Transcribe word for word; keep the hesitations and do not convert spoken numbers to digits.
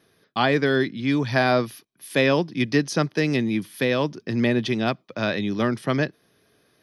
Either you have failed, you did something and you failed in managing up uh, and you learned from it,